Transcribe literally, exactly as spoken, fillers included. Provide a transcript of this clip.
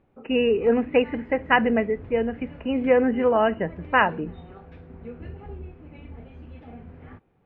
Que eu não sei se você sabe, mas esse ano eu fiz quinze anos de loja, você sabe?